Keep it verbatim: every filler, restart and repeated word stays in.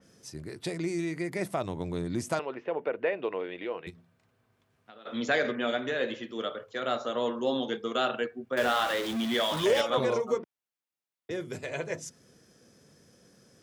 Sì, cioè, li, che, che fanno con quelli? Li, stanno, li stiamo perdendo nove milioni? Allora, mi sa che dobbiamo cambiare dicitura, perché ora sarò l'uomo che dovrà recuperare i milioni. L'uomo che recupera... È vero, adesso...